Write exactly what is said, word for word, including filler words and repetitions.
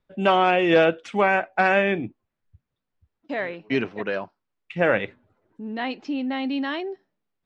Shania Twain. Carrie. Beautiful, Dale. Carrie. nineteen ninety-nine?